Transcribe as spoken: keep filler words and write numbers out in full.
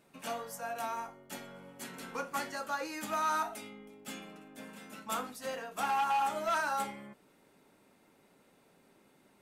Kausara, but Pajabaiva, Mam Serva.